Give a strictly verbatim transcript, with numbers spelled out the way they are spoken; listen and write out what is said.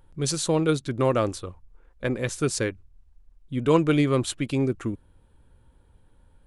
Missus Saunders did not answer, and Esther said, "You don't believe I'm speaking the truth."